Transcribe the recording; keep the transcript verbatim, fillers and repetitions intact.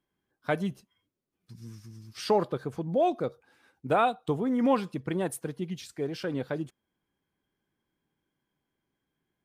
ходить в шортах и футболках, да, то вы не можете принять стратегическое решение ходить